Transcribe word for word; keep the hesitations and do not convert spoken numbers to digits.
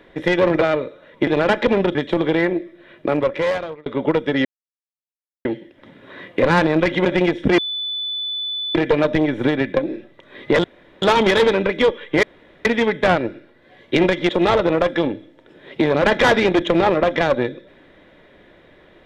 செய்தோம் என்றால் இது நடக்கும் என்று சொல்கிறேன். நண்பர் கே ஆர் அவர்களுக்கு கூட தெரியும். நான் என்றைக்குமே thing is rewritten, nothing is rewritten. எல்லாம் இறைவன் என்றைக்கோ எழுதிவிட்டான். இன்றைக்கு சொன்னால் அது நடக்கும், இது நடக்காது என்று சொன்னால் நடக்காது.